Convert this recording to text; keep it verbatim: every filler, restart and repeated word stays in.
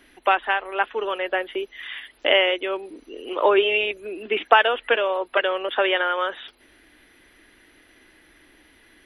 pasar la furgoneta en sí. Eh, yo oí disparos, pero pero no sabía nada más.